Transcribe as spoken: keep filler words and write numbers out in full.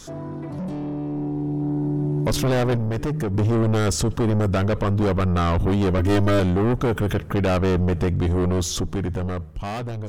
ඔස්ට්‍රේලියාවෙන් මෙතෙක් බිහිවුණ සුපිරිම දඟපන්දු යවන්නා හුයි වගේම ලෝක ක්‍රිකට් ක්‍රීඩාවේ මෙතෙක් බිහිවුණු සුපිරිතම පාදඟ